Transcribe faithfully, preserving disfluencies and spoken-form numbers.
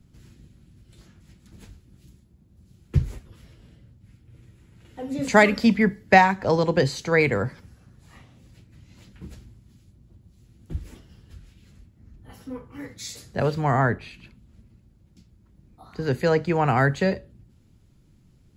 I'm just Try to keep your back a little bit straighter. That's more arched. That was more arched. Does it feel like you want to arch it?